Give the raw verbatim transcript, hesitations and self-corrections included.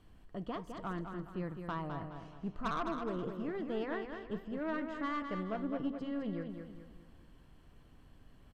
a guest on From Fear to Fire. You probably, if you're there, if you're on track and loving what you do and you're